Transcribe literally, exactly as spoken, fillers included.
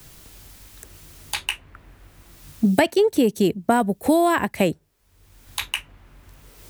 Baƙin keke babu kowa a kai.